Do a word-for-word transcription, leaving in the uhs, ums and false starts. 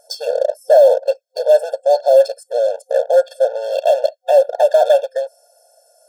too. So it, it wasn't the full college experience, but it worked for me, and I, I got my degree